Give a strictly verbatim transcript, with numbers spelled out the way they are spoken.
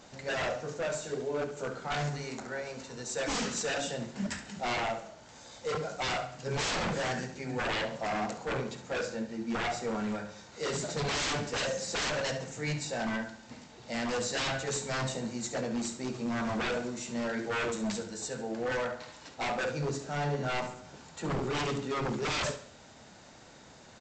Uh, Professor Wood for kindly agreeing to this extra session. Uh, it, uh, the main event, if you will, uh, according to President DiBiasio anyway, is tonight at seven at the Fried Center. And as Zach just mentioned, he's going to be speaking on the revolutionary origins of the Civil War. Uh, but he was kind enough to agree to do this